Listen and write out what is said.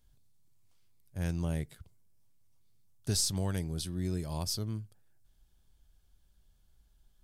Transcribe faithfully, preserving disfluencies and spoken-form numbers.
And like this morning was really awesome.